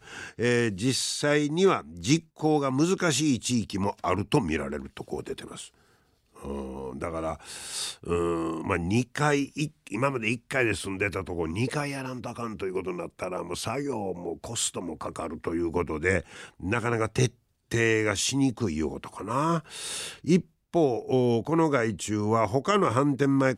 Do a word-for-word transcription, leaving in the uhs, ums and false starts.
えー、実際には実行が難しい地域もあると見られるとこう出てます。うん、だからうーん、まあ、にかい今までいっかいで住んでたところにかいやらんとあかんということになったらもう作業もコストもかかるということでなかなか徹底がしにくいようとかな。一方この害虫は他の反転前